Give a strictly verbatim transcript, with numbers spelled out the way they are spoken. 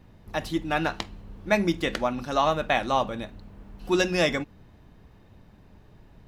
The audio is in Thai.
อาทิตย์นั้นอะแม่งมีเจ็ดวันมันทะเลาะกันไปแปดรอบไปเนี่ยกูละเหนื่อยกับ